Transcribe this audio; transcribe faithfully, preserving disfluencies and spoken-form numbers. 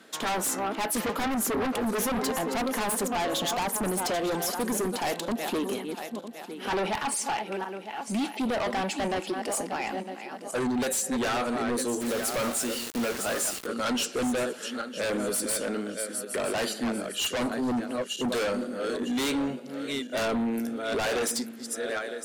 Herzlich willkommen zu Rundum Gesund, einem Podcast des Bayerischen Staatsministeriums für Gesundheit und Pflege. Hallo Herr Asfall, wie viele Organspender gibt es in Bayern? Also in den letzten Jahren immer so hundertzwanzig, hundertdreißig Organspender. Ähm, das ist einem ja, leichten Schwankungen unterlegen. Ähm, leider ist die